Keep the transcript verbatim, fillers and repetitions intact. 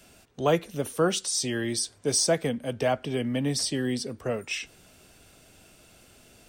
Like the first series, the second adapted a miniseries approach.